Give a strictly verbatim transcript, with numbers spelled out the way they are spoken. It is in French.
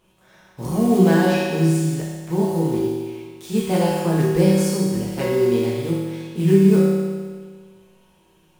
rend hommage aux îles Borromée, qui est à la fois le berceau de la famille Menario et le lieu